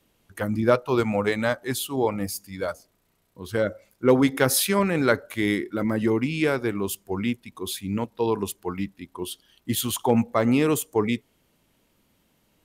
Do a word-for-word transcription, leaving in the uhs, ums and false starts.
candidato de Morena es su honestidad. O sea, la ubicación en la que la mayoría de los políticos, y no todos los políticos, y sus compañeros políticos